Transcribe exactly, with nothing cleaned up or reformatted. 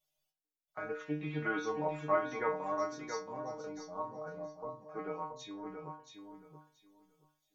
Eine friedliche Lösung auf freiwilliger Basis ist nur noch im Rahmen einer Konföderation.